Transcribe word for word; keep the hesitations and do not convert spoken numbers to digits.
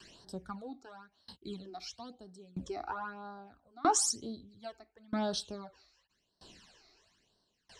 кому-то или на что-то деньги. А у нас, я так понимаю, что